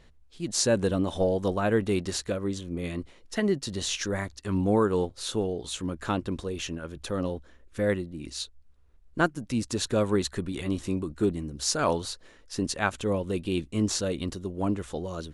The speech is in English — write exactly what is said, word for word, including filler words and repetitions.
He had said that on the whole, the latter-day discoveries of man tended to distract immortal souls from a contemplation of eternal verities. Not that these discoveries could be anything but good in themselves, since after all they gave insight into the wonderful laws of